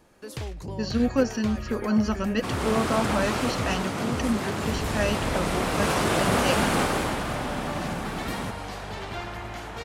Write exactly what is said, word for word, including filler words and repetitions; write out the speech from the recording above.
Besuche sind für unsere Mitbürger häufig eine gute Möglichkeit, Europa zu entdecken.